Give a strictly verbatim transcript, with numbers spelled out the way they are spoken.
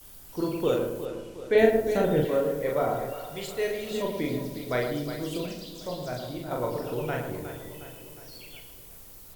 ग्रुपफोर pad सार्भेफोर एबा mystery shopping बायदि गुसुं समगान्थि हाबाफोरखौ नागिर।